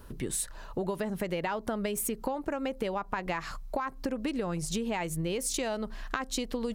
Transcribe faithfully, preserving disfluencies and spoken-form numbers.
O governo federal também se comprometeu a pagar quatro bilhões de reais neste ano a título